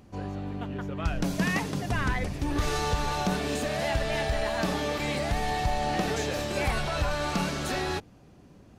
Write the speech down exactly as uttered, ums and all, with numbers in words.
You survived. I survived.